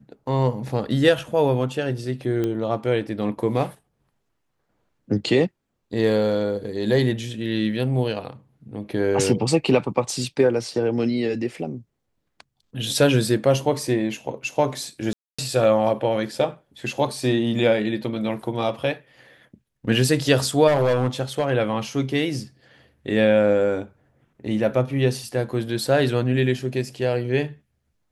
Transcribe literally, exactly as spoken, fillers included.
un- enfin, hier, je crois, ou avant-hier, il disait que le rappeur était dans le coma. Ok. Et, euh, et là, il est, ju- il vient de mourir, là. Donc, Ah, euh, c'est pour ça qu'il a pas participé à la cérémonie euh, des flammes. je- ça, je sais pas. Je crois que c'est. Je crois, je crois que c'est- je sais pas si ça a un rapport avec ça. Parce que je crois que c'est. Il est, il est tombé dans le coma après. Mais je sais qu'hier soir ou avant-hier soir, il avait un showcase. Et, euh, et il a pas pu y assister à cause de ça. Ils ont annulé les showcases qui arrivaient.